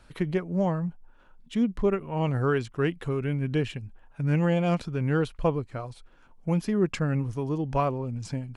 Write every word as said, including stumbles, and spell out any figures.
it could get warm. Jude put on her his greatcoat in addition, and then ran out to the nearest public house, whence he returned with a little bottle in his hand.